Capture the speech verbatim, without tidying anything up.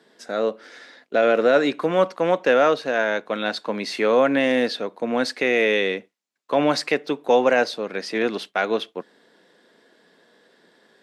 La verdad, ¿y cómo, cómo te va? O sea, con las comisiones o cómo es que, cómo es que tú cobras o recibes los pagos por